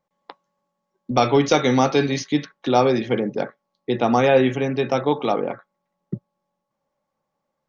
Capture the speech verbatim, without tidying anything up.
Bakoitzak ematen dizkit klabe diferenteak, eta maila diferentetako klabeak.